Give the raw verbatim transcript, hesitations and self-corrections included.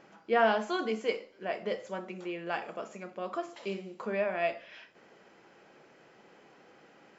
ya so they said like that's one thing they like about Singapore cause in Korea right